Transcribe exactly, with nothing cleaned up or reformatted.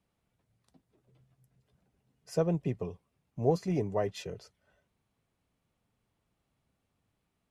Seven people, mostly in white shirts.